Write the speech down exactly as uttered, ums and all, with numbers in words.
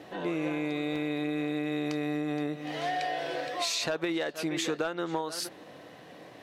شب یتیم شدن ماست.